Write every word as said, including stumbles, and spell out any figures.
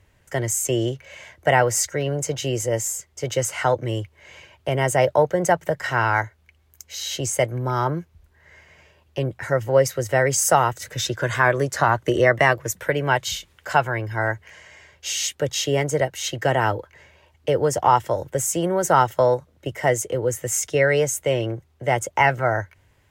going to see, but I was screaming to Jesus to just help me. And as I opened up the car, she said, Mom, and her voice was very soft because she could hardly talk. The airbag was pretty much covering her, but she ended up, she got out. It was awful. The scene was awful because it was the scariest thing that's ever